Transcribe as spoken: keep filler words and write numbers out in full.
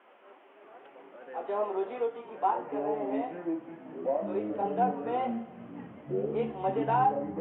जब हम रोजी रोटी की बात कर रहे हैं तो इस संदर्भ में एक मजेदार